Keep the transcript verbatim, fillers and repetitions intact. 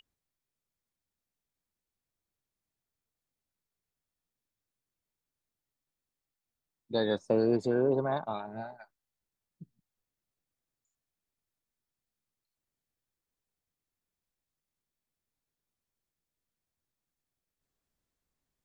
เดี๋ยวจะซื้อซื้อใช่ไหมอ่า